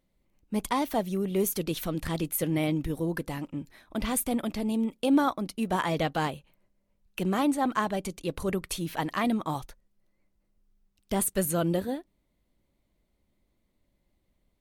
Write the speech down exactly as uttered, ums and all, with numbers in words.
Mit AlphaView löst du dich vom traditionellen Bürogedanken und hast dein Unternehmen immer und überall dabei. Gemeinsam arbeitet ihr produktiv an einem Ort. Das Besondere?